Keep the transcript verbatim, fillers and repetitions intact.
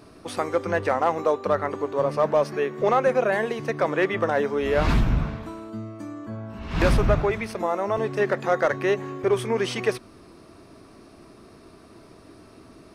ਸੰਗਤ ਨੇ ਜਾਣਾ ਹੁੰਦਾ ਉੱਤਰਾਖੰਡ ਗੁਰਦੁਆਰਾ ਸਾਹਿਬ ਵਾਸਤੇ, ਉਹਨਾਂ ਦੇ ਫਿਰ ਰਹਿਣ ਲਈ ਇੱਥੇ ਕਮਰੇ ਵੀ ਬਣਾਏ ਹੋਏ ਆ। ਜਿਸ ਦਾ ਕੋਈ ਵੀ ਸਮਾਨ ਹੈ ਉਹਨਾਂ ਨੂੰ ਇੱਥੇ ਇਕੱਠਾ ਕਰਕੇ ਫਿਰ ਉਸ ਨੂੰ ਰਿਸ਼ੀਕੇਸ਼